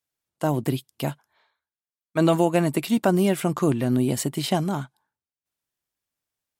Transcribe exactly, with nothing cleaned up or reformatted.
äta och dricka. Men de vågade inte krypa ner från kullen och ge sig till känna.